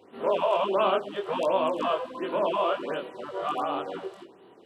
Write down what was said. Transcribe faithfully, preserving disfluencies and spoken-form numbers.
Голос, не голос, сегодня страшен.